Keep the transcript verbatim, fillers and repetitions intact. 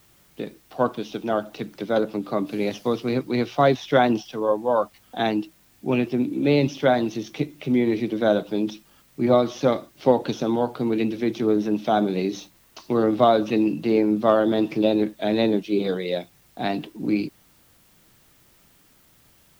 the purpose of North Tip Development Company. I suppose we have, we have five strands to our work, and one of the main strands is c- community development. We also focus on working with individuals and families. We're involved in the environmental en- and energy area, and we